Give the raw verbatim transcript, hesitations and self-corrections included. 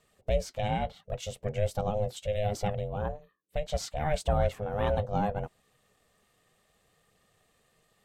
Be Scared, which is produced along with Studio seventy-one, features scary stories from around the globe and